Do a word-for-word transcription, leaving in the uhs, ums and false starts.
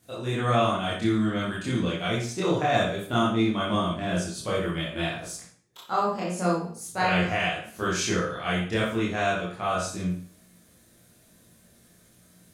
uh, later on, I do remember too, like, I still have, if not me, my mom has a Spider-Man mask. Okay, so Spider... That I had, for sure. I definitely have a costume.